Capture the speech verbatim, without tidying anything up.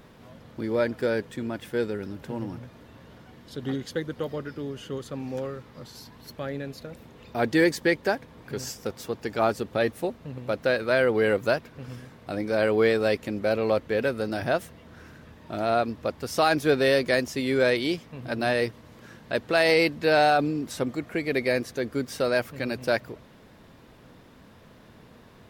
we won't go too much further in the tournament. So do you expect the top order to show some more uh, spine and stuff? I do expect that, because mm-hmm. that's what the guys are paid for, mm-hmm. but they, they're aware of that. Mm-hmm. I think they're aware they can battle a lot better than they have. Um, but the signs were there against the U A E, mm-hmm. and they they played um, some good cricket against a good South African mm-hmm. attack.